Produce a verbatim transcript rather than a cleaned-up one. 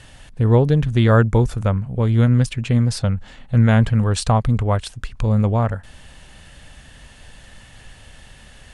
They rolled into the yard, both of them, while you and Mister Jameson and Manton were stopping to watch the people in the water.